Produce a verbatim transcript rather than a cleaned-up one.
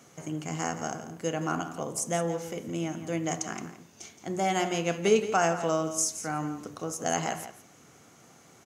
I think I have a good amount of clothes that will fit me during that time. And then I make a big pile of clothes from the clothes that I have